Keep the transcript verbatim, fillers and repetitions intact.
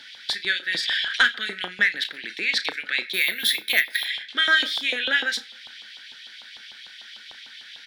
στρατιώτες από Ηνωμένες Πολιτείες και Ευρωπαϊκή Ένωση και μάχη Ελλάδας